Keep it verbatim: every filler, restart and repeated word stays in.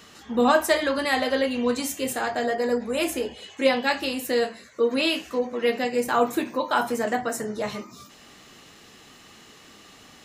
बहुत सारे लोगों ने अलग अलग इमोजीज के साथ अलग अलग वे से प्रियंका के इस वे को, प्रियंका के इस आउटफिट को काफ़ी ज़्यादा पसंद किया है।